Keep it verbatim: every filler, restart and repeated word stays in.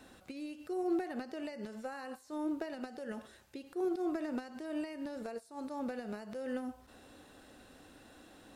Picon, belle Madeleine, valsons, belle Madelon. Picon donc, belle Madeleine, valsons donc, belle Madelon.